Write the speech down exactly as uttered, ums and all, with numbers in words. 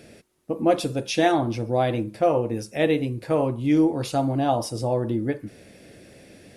But much of the challenge of writing code is editing code you or someone else has already written.